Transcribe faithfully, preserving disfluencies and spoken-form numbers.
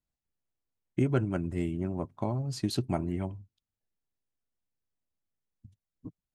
Phía bên mình thì nhân vật có siêu sức mạnh gì không?